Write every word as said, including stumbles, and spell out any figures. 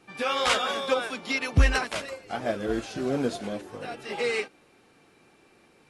Done. Don't forget it when I say I had every shoe in this motherfucker.